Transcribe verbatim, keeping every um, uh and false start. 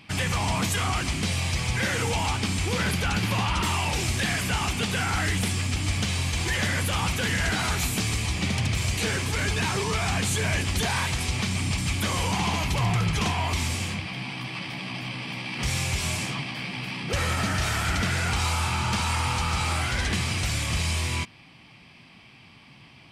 Devotion in what we stand for. Days after days, years after years, keeping that rage intact to overcome.